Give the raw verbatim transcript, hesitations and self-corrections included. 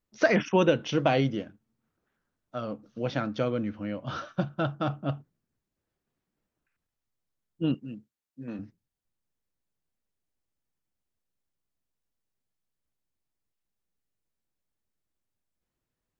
再说的直白一点，呃，我想交个女朋友。嗯嗯嗯